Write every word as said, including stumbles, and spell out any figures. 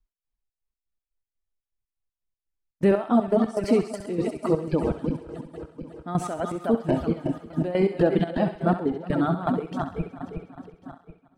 Det var alldeles tyst ut i korridoren. Han satt i fåtöljen, böjd över den öppna boken han hade i knappt.